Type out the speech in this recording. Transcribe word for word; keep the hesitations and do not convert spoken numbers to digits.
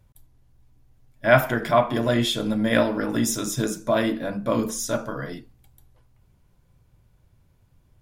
After copulation, the male releases his bite and both separate.